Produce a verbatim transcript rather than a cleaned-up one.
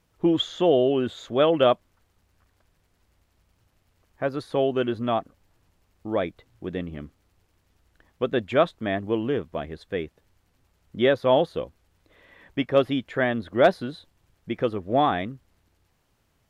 whose soul is swelled up, has a soul that is not right within him. But the just man will live by his faith. Yes, also, because he transgresses because of wine,